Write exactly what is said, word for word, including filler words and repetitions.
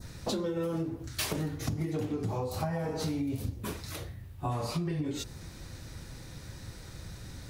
그러면은 두 개 정도 더 사야지. 아, 삼백육십.